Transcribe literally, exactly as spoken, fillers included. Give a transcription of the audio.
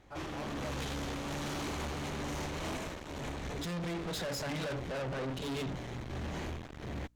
मुझे भी कुछ ऐसा ही लगता है भाई कि